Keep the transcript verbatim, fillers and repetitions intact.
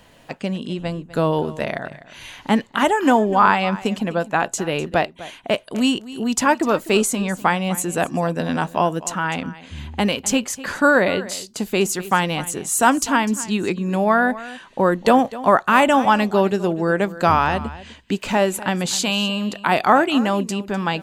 Can he even go there? And I don't know why I'm thinking about that today, but it, we we talk about facing your finances at More Than Enough all the time. And it takes courage to face your finances. Sometimes you ignore or don't, or I don't want to go to the Word of God because I'm ashamed. I already know deep in my